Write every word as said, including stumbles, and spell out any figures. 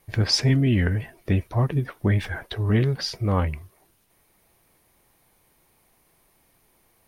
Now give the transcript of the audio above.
The same year, they parted with To Rails nine.